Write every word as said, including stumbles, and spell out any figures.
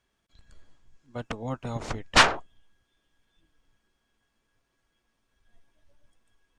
But what of it?